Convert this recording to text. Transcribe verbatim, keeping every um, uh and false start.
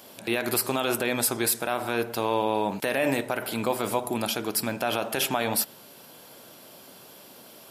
Jak doskonale zdajemy sobie sprawę, to tereny parkingowe wokół naszego cmentarza też mają